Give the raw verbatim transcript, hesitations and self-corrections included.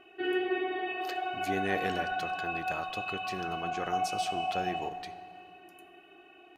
Viene eletto il candidato che ottiene la maggioranza assoluta dei voti.